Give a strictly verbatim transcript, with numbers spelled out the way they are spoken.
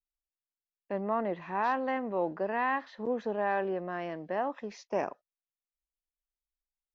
In man út Haarlem wol graach húsruilje mei in Belgysk stel.